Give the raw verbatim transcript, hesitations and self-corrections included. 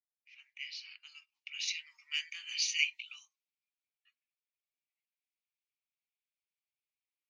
Infantesa a la població normanda de Saint-Lô.